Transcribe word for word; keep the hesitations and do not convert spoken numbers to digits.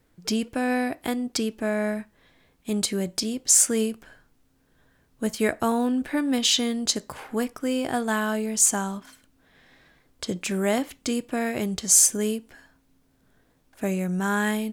deeper and deeper into a deep sleep with your own permission to quickly allow yourself to drift deeper into sleep for your mind